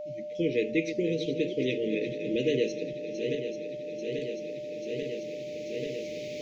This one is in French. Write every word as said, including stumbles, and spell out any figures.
du projet d'exploration pétrolière en mer à Madagascar.